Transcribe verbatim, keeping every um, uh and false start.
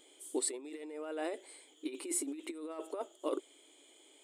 वो सेम ही रहने वाला है, एक ही सीबीटी होगा आपका। और